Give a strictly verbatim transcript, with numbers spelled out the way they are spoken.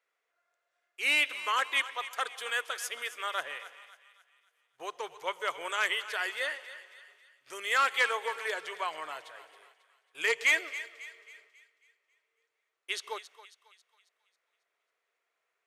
ईंट माटी पत्थर चुने तक सीमित न रहे, वो तो भव्य होना ही चाहिए, दुनिया के लोगों के लिए अजूबा होना चाहिए। लेकिन इसको